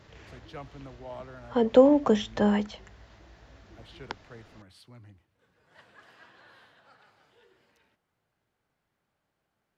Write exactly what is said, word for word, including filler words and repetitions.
А долго ждать?